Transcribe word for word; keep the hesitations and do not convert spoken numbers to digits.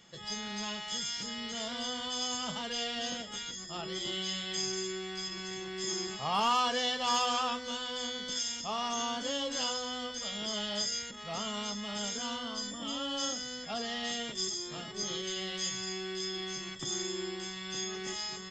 Krishna Hare Hare Hare Rama Hare Rama Rama Rama Hare Hare